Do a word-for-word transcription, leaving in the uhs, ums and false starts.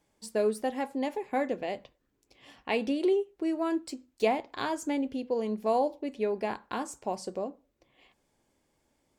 those that have never heard of it. Ideally, we want to get as many people involved with yoga as possible.